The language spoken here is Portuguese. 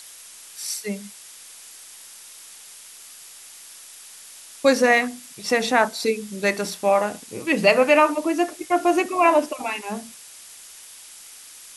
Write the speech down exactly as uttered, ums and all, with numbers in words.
sim. Pois é, isso é chato, sim, deita-se fora. Mas deve haver alguma coisa que dê para fazer com elas também, não é?